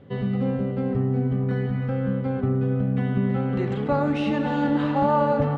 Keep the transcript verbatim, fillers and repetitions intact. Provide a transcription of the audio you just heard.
Devotion and heart.